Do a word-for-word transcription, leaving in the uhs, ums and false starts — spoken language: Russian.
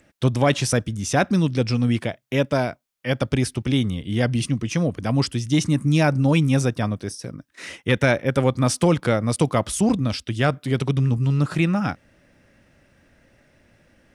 то два часа пятьдесят минут для Джона Уика — это, это преступление. И я объясню почему. Потому что здесь нет ни одной не затянутой сцены. Это, это вот настолько, настолько абсурдно, что я, я такой думаю, ну, ну нахрена?